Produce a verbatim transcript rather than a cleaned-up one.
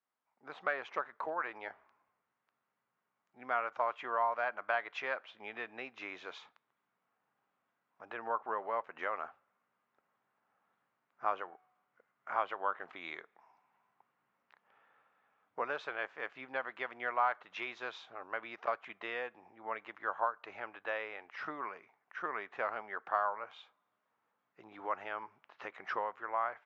This may have struck a chord in you. You might have thought you were all that in a bag of chips and you didn't need Jesus. It didn't work real well for Jonah. How's it, how's it working for you? Well, listen, if, if you've never given your life to Jesus, or maybe you thought you did, and you want to give your heart to him today and truly, truly tell him you're powerless and you want him to take control of your life,